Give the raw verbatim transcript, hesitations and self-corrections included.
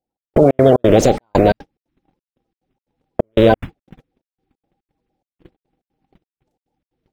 พรุ่งนี้มันมีราชการนะ